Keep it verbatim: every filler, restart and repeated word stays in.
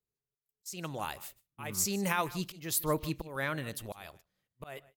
Seen him live. I've seen how he can just throw people around, and it's wild. But